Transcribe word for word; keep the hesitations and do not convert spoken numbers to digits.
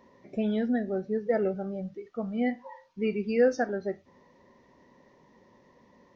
pequeños negocios de alojamiento y comida dirigidos a los sectores